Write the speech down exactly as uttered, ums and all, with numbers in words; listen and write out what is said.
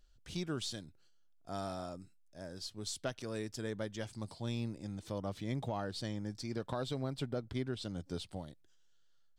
Peterson, uh, as was speculated today by Jeff McLean in the Philadelphia Inquirer, saying it's either Carson Wentz or Doug Peterson at this point.